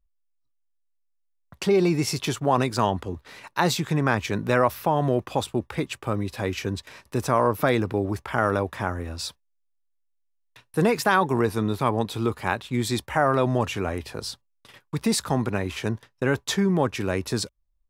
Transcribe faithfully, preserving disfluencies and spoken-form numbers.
Clearly, this is just one example. As you can imagine, there are far more possible pitch permutations that are available with parallel carriers. The next algorithm that I want to look at uses parallel modulators. With this combination, there are two modulators